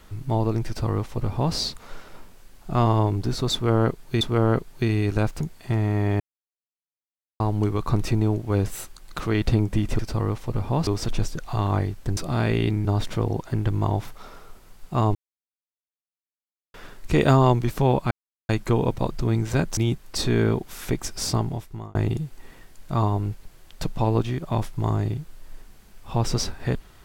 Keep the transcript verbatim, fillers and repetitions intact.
modeling tutorial for the horse. Um, this was where we where we left him, and um, we will continue with creating detailed tutorial for the horse, so such as the eye, the eye, nostril, and the mouth. Um, okay. Um, before I, I go about doing that, I need to fix some of my um, topology of my horse's head.